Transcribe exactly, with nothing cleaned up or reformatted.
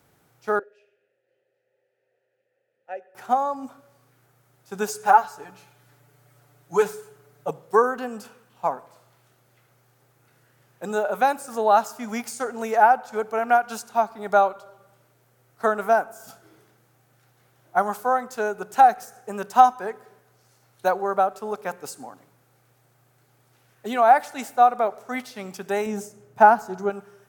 Church, I come to this passage with a burdened heart. And the events of the last few weeks certainly add to it, but I'm not just talking about current events. I'm referring to the text in the topic that we're about to look at this morning. And you know, I actually thought about preaching today's passage when